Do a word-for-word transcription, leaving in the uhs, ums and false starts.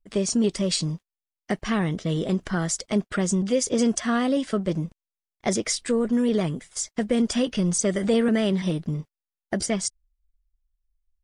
this mutation. Apparently in past and present this is entirely forbidden, as extraordinary lengths have been taken so that they remain hidden. Obsessed.